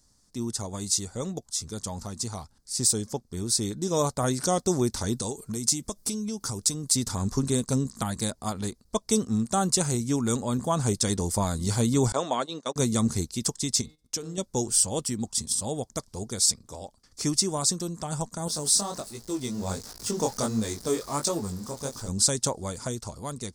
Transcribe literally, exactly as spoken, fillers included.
調查維持響目前嘅狀態之下，薛瑞福表示呢、這個大家都會睇到嚟自北京要求政治談判嘅更大嘅壓力。北京唔單止係要兩岸關係制度化，而係要響馬英九嘅任期結束之前進一步鎖住目前所獲得到嘅成果。喬治華盛頓大學教授沙特亦都認為，中國近嚟對亞洲鄰國嘅強勢作為係台灣嘅